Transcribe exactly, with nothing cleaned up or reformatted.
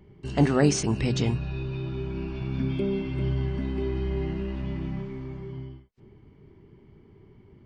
and racing pigeon.